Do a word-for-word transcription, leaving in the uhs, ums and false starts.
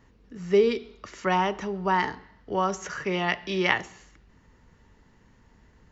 The flat one was here, yes.